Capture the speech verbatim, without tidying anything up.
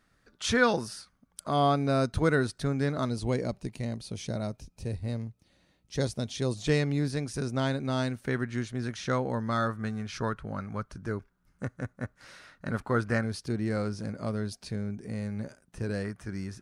Chills on uh, Twitter is tuned in on his way up to camp, so shout out to him. Chestnut Chills. J M Musing says nine at nine, favorite Jewish music show or Marv Minion short one, what to do. And, of course, Danu Studios and others tuned in today to these